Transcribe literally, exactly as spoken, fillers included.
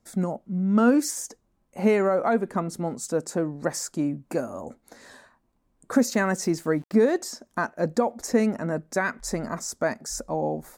if not most, hero overcomes monster to rescue girl. Christianity is very good at adopting and adapting aspects of